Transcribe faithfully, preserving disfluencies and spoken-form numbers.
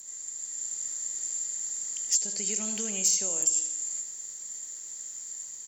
что ты ерунду несешь